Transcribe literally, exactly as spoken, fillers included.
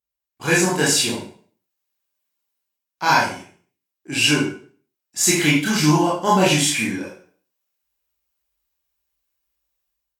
Présentation. I, je, s'écrit toujours en majuscule.